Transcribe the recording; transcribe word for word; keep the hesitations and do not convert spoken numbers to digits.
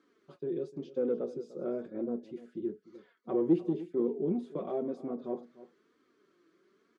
auf der ersten Stelle, das ist äh, relativ viel. Aber wichtig für uns vor allem ist mal drauf